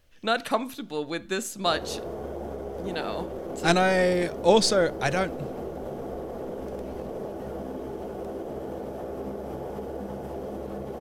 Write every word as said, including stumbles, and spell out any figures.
not comfortable with this much, you know. And I also, I don't...